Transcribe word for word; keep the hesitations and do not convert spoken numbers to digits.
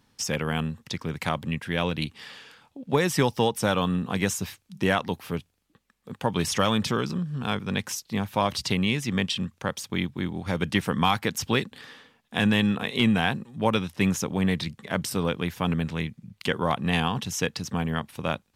set around particularly the carbon neutrality. Where's your thoughts at on, I guess, the, the outlook for probably Australian tourism over the next you know five to ten years? You mentioned perhaps we, we will have a different market split. And then in that, what are the things that we need to absolutely fundamentally get right now to set Tasmania up for that